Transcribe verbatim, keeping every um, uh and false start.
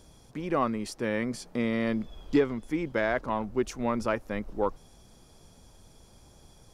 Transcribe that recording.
beat on these things and give them feedback on which ones I think work.